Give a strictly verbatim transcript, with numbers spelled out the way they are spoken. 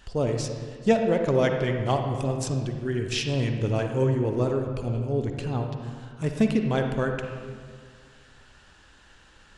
place, yet recollecting, not without some degree of shame, that I owe you a letter upon an old account, I think it my part